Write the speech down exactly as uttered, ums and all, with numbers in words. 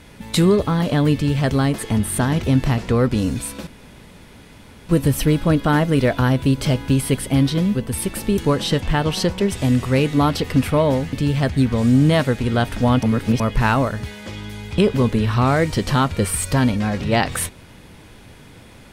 dual eye L E D headlights and side impact door beams. With the three point five liter iVTEC V six engine with the six-speed sport shift paddle shifters and grade logic control, you will never be left wanting more power. It will be hard to top this stunning R D X.